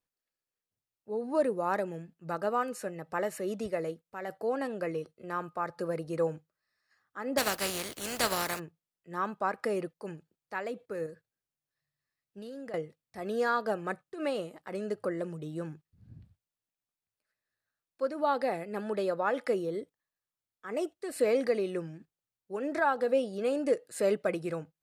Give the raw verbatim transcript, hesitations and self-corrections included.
ஒவ்வொரு வாரமும் பகவான் சொன்ன பல செய்திகளை பல கோணங்களில் நாம் பார்த்து வருகிறோம். அந்த வகையில் இந்த வாரம் நாம் பார்க்க இருக்கும் தலைப்பு, நீங்கள் தனியாக மட்டுமே அறிந்து கொள்ள முடியும். பொதுவாக நம்முடைய வாழ்க்கையில் அனைத்து செயல்களிலும் ஒன்றாகவே இணைந்து செயல்படுகிறோம்.